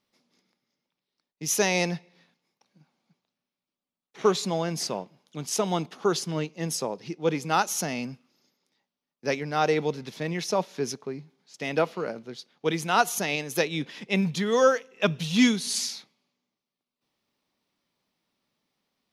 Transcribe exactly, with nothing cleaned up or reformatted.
He's saying personal insult. When someone personally insults. He, what he's not saying that you're not able to defend yourself physically, stand up for others. What he's not saying is that you endure abuse